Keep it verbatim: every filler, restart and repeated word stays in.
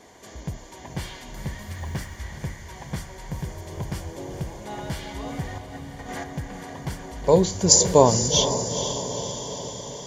Both the sponge